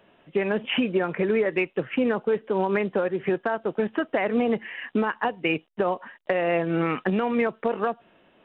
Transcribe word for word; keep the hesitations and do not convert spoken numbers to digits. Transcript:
genocidio, anche lui ha detto fino a questo momento ha rifiutato questo termine, ma ha detto ehm, non mi opporrò